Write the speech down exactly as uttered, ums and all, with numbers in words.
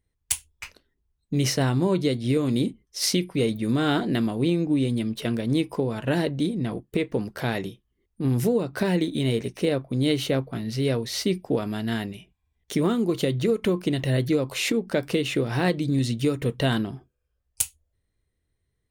Ni saa moja jioni siku ya Ijumaa na mawingu yenye mchanganyiko wa radi na upepo mkali. Mvua kali inaelekea kunyesha kuanzia usiku wa manane. Kiwango cha joto kinatarajiwa kushuka kesho hadi nyuzi joto tano.